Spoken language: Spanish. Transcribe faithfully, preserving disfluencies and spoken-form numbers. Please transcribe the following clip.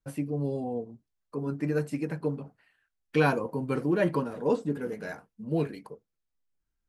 así como, como en tiritas chiquitas con, claro, con verdura y con arroz, yo creo que queda muy rico.